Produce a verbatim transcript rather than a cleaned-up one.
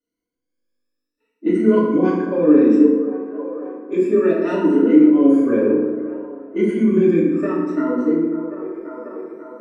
If you are black or Asian, if you're elderly or frail, if you live in cramped housing,